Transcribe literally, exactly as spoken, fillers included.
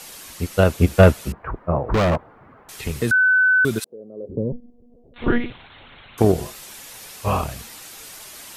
eleven, eleven, twelve, twelve, thirteen. Is with the same L F O? three, four, five.